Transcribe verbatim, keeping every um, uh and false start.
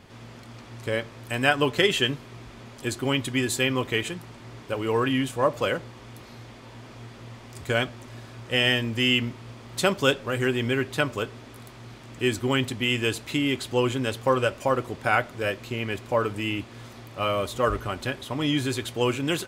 Okay, and that location is going to be the same location that we already used for our player. Okay, and the template right here, the emitter template, is going to be this P explosion that's part of that particle pack that came as part of the uh, starter content. So I'm going to use this explosion. There's